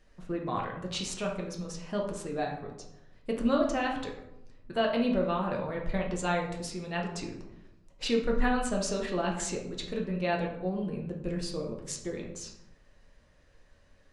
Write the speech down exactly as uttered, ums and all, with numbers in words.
modern that she struck him as most helplessly backwards. Yet the moment after, without any bravado or apparent desire to assume an attitude, she would propound some social axiom which could have been gathered only in the bitter soil of experience.